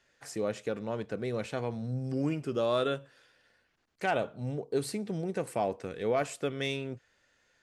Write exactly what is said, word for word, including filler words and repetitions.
eu acho que era o nome também, eu achava muito da hora. Cara, mu- eu sinto muita falta. Eu acho também.